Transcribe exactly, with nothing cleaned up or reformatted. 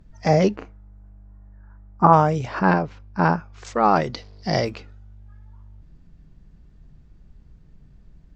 egg. I have a fried egg.